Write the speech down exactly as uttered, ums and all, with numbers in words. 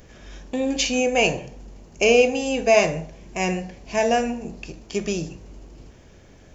Ng Chee Meng, Amy Van and Helen Gilbey